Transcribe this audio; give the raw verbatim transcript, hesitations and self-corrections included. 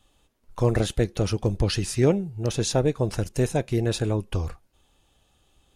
Con respecto a su composición, no se sabe con certeza quién es el autor.